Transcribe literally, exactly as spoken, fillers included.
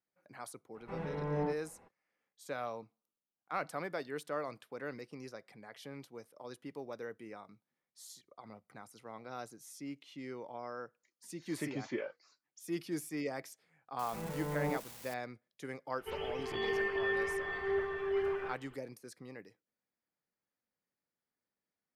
and how supportive of it it is. So, I don't know, tell me about your start on Twitter and making these, like, connections with all these people, whether it be, um, C I'm gonna pronounce this wrong, guys. It's C Q R C Q C X. C Q C X. C Q C X. Um, you pairing up with them, doing art for all these amazing artists. Uh, how do you get into this community?